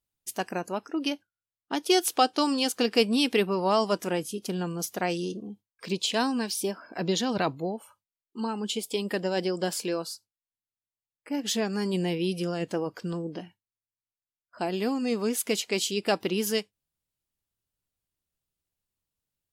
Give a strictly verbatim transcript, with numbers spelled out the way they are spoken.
аристократ в округе, отец потом несколько дней пребывал в отвратительном настроении. Кричал на всех, обижал рабов, маму частенько доводил до слез. Как же она ненавидела этого Кнуда. Холеный выскочка, чьи капризы